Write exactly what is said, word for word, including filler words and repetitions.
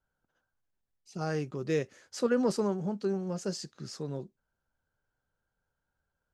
最後で、それもそのほんとにまさしくその